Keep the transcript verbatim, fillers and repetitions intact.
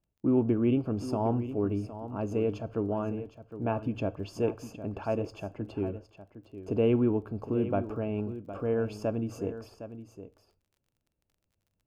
We will be reading from Psalm forty, Isaiah chapter one, Matthew chapter six, and Titus chapter two. Today we will conclude by praying prayer seventy-six.